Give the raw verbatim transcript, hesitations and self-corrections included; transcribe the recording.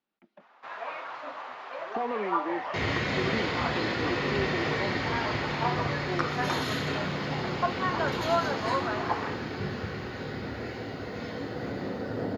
Following this, the